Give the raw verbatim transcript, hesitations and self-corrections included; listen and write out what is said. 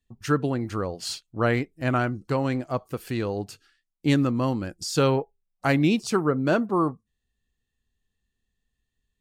dribbling drills, right? And I'm going up the field in the moment. So I need to remember